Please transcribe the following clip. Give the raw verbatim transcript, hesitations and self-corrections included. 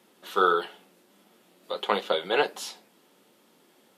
for about twenty-five minutes.